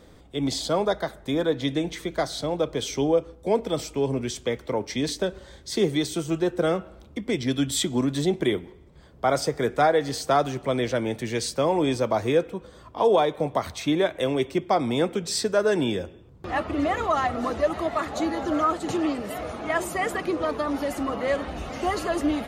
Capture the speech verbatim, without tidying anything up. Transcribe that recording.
emissão da carteira de identificação da pessoa com transtorno do espectro autista, serviços do Detran e pedido de seguro-desemprego. Para a secretária de Estado de Planejamento e Gestão, Luísa Barreto, a U A I Compartilha é um equipamento de cidadania. É a primeira U A I no modelo Compartilha do norte de Minas e a sexta que implantamos esse modelo desde dois mil e vinte.